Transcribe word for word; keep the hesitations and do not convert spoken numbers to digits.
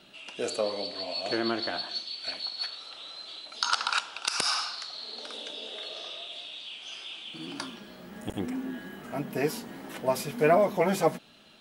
Ya estaba comprobado. Queda marcada. Sí. Venga. Antes las esperaba con esa